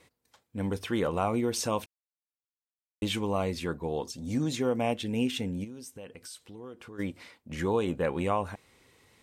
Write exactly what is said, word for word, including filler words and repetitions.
Number three, allow yourself to visualize your goals. Use your imagination. Use that exploratory joy that we all have.